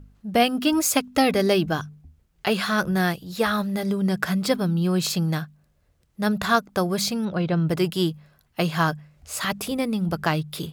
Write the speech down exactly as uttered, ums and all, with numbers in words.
ꯕꯦꯡꯀꯤꯡ ꯁꯦꯛꯇꯔꯗ ꯂꯩꯕ ꯑꯩꯍꯥꯛꯅ ꯌꯥꯝꯅ ꯂꯨꯅ ꯈꯟꯖꯕ ꯃꯤꯑꯣꯏꯁꯤꯡꯅ ꯅꯝꯊꯥꯛ ꯇꯧꯕꯁꯤꯡ ꯑꯣꯏꯔꯝꯕꯗꯒꯤ ꯑꯩꯍꯥꯛ ꯁꯥꯊꯤꯅ ꯅꯤꯡꯕ ꯀꯥꯏꯈꯤ ꯫